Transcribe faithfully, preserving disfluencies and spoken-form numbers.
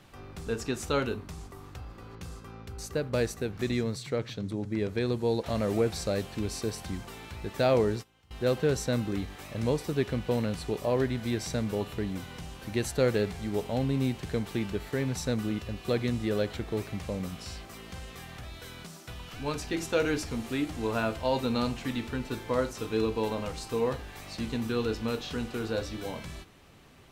Let's get started. Step-by-step video instructions will be available on our website to assist you. The towers, delta assembly, and most of the components will already be assembled for you. To get started, you will only need to complete the frame assembly and plug in the electrical components. Once Kickstarter is complete, we'll have all the non three D printed parts available on our store, so you can build as much printers as you want.